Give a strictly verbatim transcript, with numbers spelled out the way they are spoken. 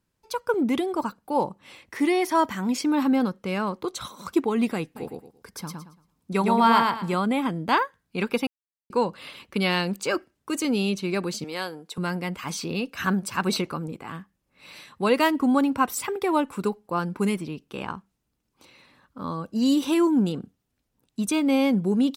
조금 느린 것 같고 그래서 방심을 하면 어때요? 또 저기 멀리가 있고 그쵸? 영어와 연애한다? 이렇게 생각하고 그냥 쭉 꾸준히 즐겨보시면 조만간 다시 감 잡으실 겁니다. 월간 굿모닝 팝 삼 개월 구독권 보내드릴게요. 어, 이혜웅님, 이제는 몸이